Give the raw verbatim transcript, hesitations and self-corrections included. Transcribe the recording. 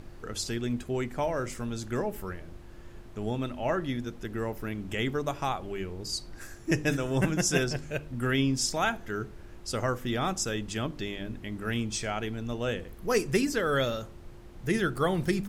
of stealing toy cars from his girlfriend. The woman argued that the girlfriend gave her the Hot Wheels, and the woman says Green slapped her, so her fiance jumped in and Green shot him in the leg. Wait, these are uh, these are grown people.